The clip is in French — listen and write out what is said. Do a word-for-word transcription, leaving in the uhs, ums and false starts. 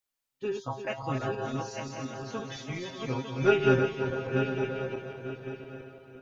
deux cent quatre-vingt-dix, Saulxures sur Meudon